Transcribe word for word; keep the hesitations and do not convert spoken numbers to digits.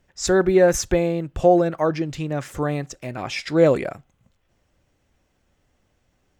Serbia, Spain, Poland, Argentina, France, and Australia.